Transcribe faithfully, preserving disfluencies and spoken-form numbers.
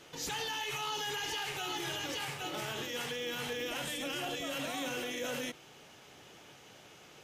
Ali, Ali, Ali, Ali, Ali, Ali, Ali, Ali.